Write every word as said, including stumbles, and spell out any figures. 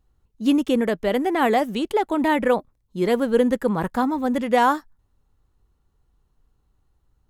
இன்னிக்கு என்னோட பிறந்தநாள வீட்ல கொண்டாடுறோம். இரவு விருந்துக்கு மறக்காம வந்துடுடா.